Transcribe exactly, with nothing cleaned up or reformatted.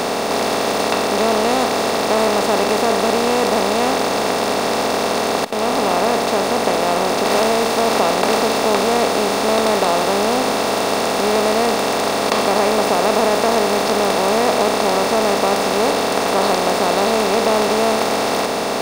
जो हमने मसाले के साथ भरी है धनिया, तो हमारा अच्छा सा तैयार हो चुका है। इसका पानी भी खुश्क हो गया। इसमें मैं डाल रही हूँ ये जो मैंने कढ़ाई मसाला भरा था हरी मिर्च में वो है, और थोड़ा सा मेरे पास ये कढ़ाई मसाला है, ये डाल दिया।